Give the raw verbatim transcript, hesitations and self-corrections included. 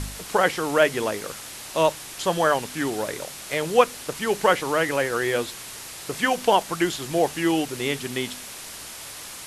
the pressure regulator up somewhere on the fuel rail. And what the fuel pressure regulator is, the fuel pump produces more fuel than the engine needs